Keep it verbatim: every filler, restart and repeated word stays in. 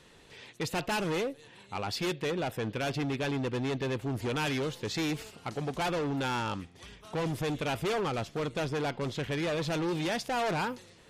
Esta tarde, a las siete, la Central Sindical Independiente de Funcionarios, CESIF, ha convocado una concentración a las puertas de la Consejería de Salud y a esta hora